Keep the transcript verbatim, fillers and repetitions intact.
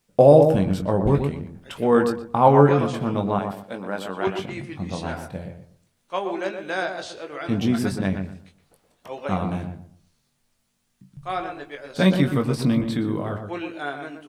all things are working towards our eternal life and resurrection on the last day. In Jesus' name, Amen. Thank you for listening to our